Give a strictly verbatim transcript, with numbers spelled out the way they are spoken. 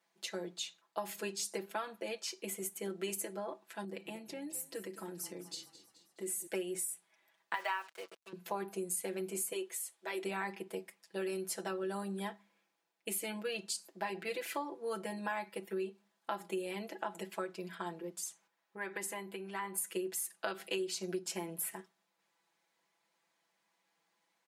church, of which the frontage is still visible from the entrance to the concert. The space, adapted in fourteen seventy-six by the architect Lorenzo da Bologna, is enriched by beautiful wooden marquetry of the end of the fourteen hundreds, representing landscapes of ancient Vicenza.